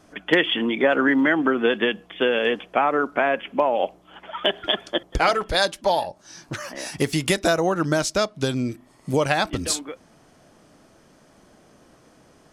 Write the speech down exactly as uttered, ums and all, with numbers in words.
Petition, you got to remember that it's uh, it's Powder Patch Ball. Powder Patch Ball. Yeah. If you get that order messed up, then what happens? You don't go-